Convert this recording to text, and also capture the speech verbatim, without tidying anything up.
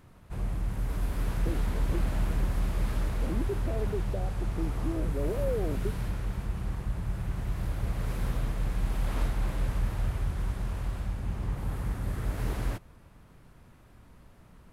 You could probably stop the two and go, whoa.